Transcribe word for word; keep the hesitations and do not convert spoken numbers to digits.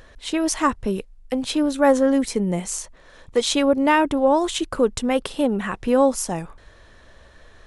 She was happy, and she was resolute in this, that she would now do all she could to make him happy also.